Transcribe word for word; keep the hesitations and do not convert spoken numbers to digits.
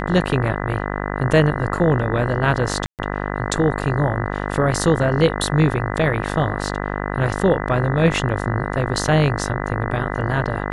looking at me, and then at the corner where the ladder stood, and talking on, for I saw their lips moving very fast, and I thought by the motion of them that they were saying something about the ladder.